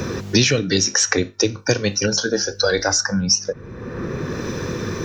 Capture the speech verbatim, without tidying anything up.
Visual Basic Scripting permette inoltre di effettuare task amministrativi.